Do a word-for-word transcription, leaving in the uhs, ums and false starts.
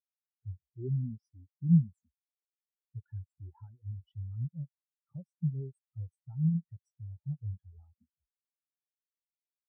regelmäßig genießen. Du kannst die High Energy Mind App kostenlos aus deinem App Store herunterladen.